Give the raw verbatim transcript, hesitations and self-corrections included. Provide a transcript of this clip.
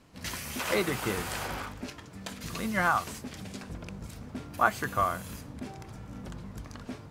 Hey there, kids. Clean your house. Wash your car.